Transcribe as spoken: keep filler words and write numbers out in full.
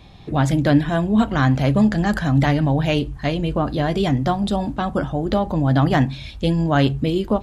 華盛頓向烏克蘭提供更加強大嘅武器。喺美國有一啲人當中，包括好多共和黨人，認為美國